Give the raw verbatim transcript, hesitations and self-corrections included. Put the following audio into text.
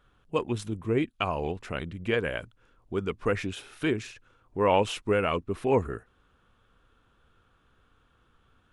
What was the great owl trying to get at when the precious fish were all spread out before her?